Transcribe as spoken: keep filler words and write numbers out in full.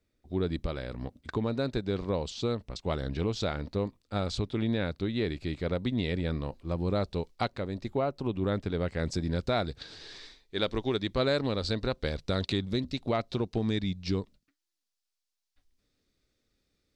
Procura di Palermo. Il comandante del R O S, Pasquale Angelo Santo, ha sottolineato ieri che i carabinieri hanno lavorato acca ventiquattro durante le vacanze di Natale e la Procura di Palermo era sempre aperta anche il ventiquattro pomeriggio.